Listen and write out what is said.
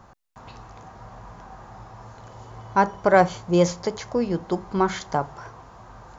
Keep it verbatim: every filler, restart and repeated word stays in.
отправь весточку youtube масштаб